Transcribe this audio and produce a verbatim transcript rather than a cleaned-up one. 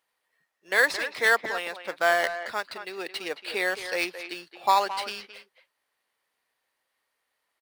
Nursing care plans provide continuity of care, safety, quality,